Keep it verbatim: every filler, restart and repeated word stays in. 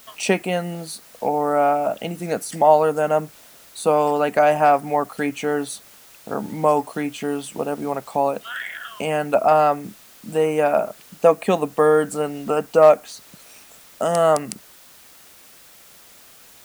chickens or uh, anything that's smaller than them. So like I have more creatures, or mo creatures, whatever you want to call it, and um, they uh, they'll kill the birds and the ducks. Um,